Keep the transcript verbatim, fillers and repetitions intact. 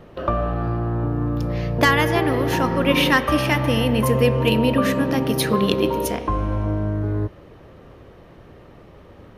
তারা যেন শহরের সাথে সাথে নিজেদের প্রেমের উষ্ণতাকে ছড়িয়ে দিতে চায়।